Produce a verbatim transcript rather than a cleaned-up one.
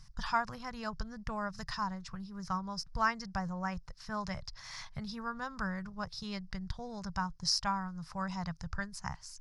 But hardly had he opened the door of the cottage when he was almost blinded by the light that filled it, and he remembered what he had been told about the star on the forehead of the princess.